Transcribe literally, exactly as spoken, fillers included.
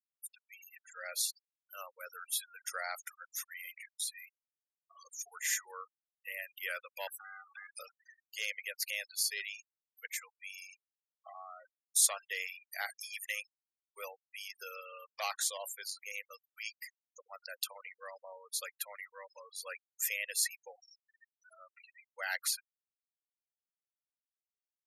to be addressed, uh, whether it's in the draft or in free agency, uh, for sure. And yeah, the Buffalo, the game against Kansas City, which will be uh, Sunday at evening, will be the box office game of the week. The one that Tony Romo, it's like Tony Romo's like fantasy bowl, uh, because he whacks